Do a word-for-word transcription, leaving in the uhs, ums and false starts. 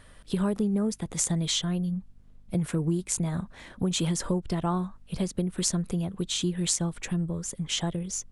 He hardly knows that the sun is shining, and for weeks now, when she has hoped at all, it has been for something at which she herself trembles and shudders.